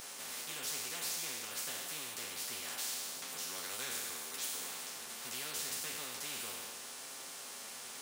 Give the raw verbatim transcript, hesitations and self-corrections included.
Y lo seguirás siendo hasta el fin de mis días. Os lo agradezco, Whisper. Dios esté contigo.